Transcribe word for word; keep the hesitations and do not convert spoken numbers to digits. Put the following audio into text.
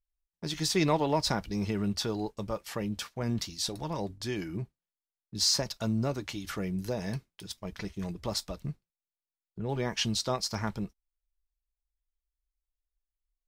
As you can see, not a lot's happening here until about frame twenty. So what I'll do is set another keyframe there, just by clicking on the plus button. And all the action starts to happen